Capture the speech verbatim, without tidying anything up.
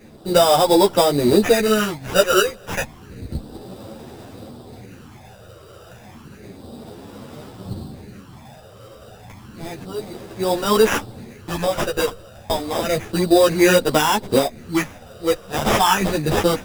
and uh, have a look on the inside of her. Is that her? Actually, you'll notice, you'll notice that there's a lot of freeboard here at the back. Yeah. With with the size of the surf